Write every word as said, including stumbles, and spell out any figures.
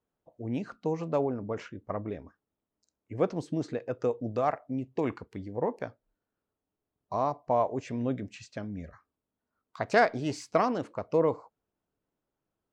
у них тоже довольно большие проблемы. И в этом смысле это удар не только по Европе, а по очень многим частям мира. Хотя есть страны, в которых